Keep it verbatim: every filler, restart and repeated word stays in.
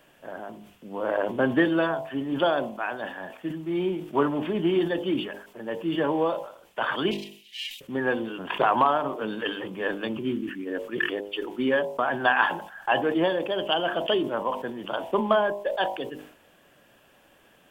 ومانديلا في نضال معناها سلمي، والمفيد هي النتيجة. النتيجة هو تخليص من الاستعمار الإنجليزي في أفريقيا الجنوبية وأن احنا ولهذا كانت علاقة طيبة وقت النضال. ثم تأكدت